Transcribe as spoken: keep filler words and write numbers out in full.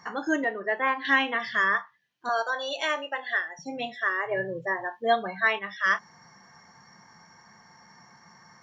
เมื่อคืนเดี๋ยวหนูจะแจ้งให้นะคะเอ่อตอนนี้แอร์มีปัญหาใช่ไหมคะเดี๋ยวหนูจะรับเรื่องไว้ให้นะคะ